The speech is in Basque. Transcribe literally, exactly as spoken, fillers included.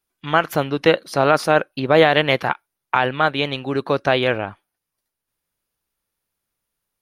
Martxan dute Salazar ibaiaren eta Almadien inguruko tailerra.